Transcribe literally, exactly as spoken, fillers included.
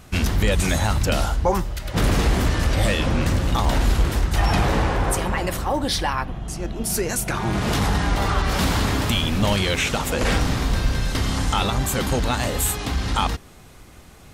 werden härter. Bumm. Helden auf. Sie haben eine Frau geschlagen. Sie hat uns zuerst gehauen. Die neue Staffel. Alarm für Cobra elf. Ab